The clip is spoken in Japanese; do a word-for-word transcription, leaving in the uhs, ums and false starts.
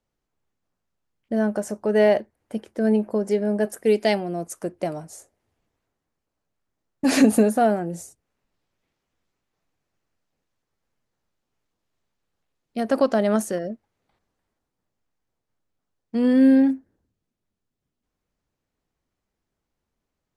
で、なんかそこで適当にこう自分が作りたいものを作ってます。そうそうなんです。やったことあります？うーん。